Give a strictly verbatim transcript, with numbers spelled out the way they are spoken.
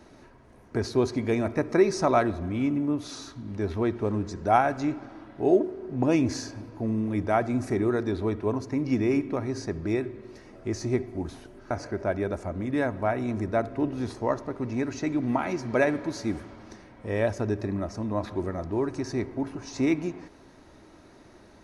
Pessoas que ganham até três salários mínimos, dezoito anos de idade, ou mães com idade inferior a dezoito anos têm direito a receber esse recurso. A Secretaria da Família vai envidar todos os esforços para que o dinheiro chegue o mais breve possível. É essa a determinação do nosso governador, que esse recurso chegue